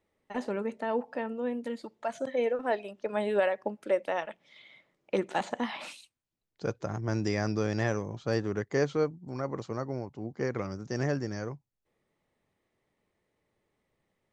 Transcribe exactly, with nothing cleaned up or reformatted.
solo que estaba buscando entre sus pasajeros a alguien que me ayudara a completar el pasaje. O sea, estás mendigando dinero. O sea, ¿y tú crees que eso es una persona como tú que realmente tienes el dinero?